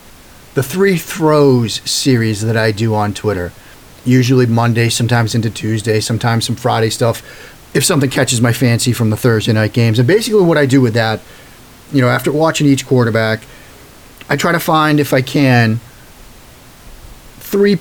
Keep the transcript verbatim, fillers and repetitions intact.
the three throws series that I do on Twitter, usually Monday, sometimes into Tuesday, sometimes some Friday stuff, if something catches my fancy from the Thursday night games. And basically what I do with that, you know, after watching each quarterback, I try to find, if I can, three